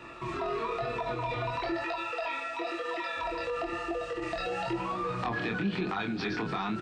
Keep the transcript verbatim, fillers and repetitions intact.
Auf der Wichel-Almsesselbahn